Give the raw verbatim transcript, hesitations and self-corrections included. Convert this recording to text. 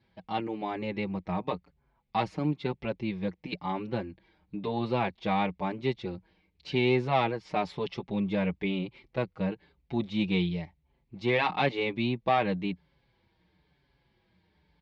अनुमानें दे मताबक असम च प्रति व्यक्ति आमदन दो ज्हार चार पंज च छे ज्हार सत्त सौ छपुंजा रपेऽ तक्कर पुज्जी गेई ऐ, जेह्ड़ा अजें बी भारत दी